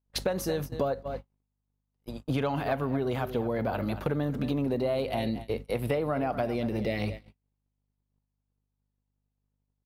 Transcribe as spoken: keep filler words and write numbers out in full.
expensive, but you don't ever really have to worry about them. You put them in at the beginning of the day, and if they run out by the end of the day,